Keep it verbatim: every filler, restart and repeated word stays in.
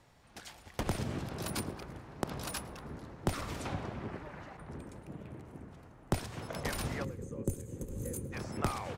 Feel exhausted. End this now.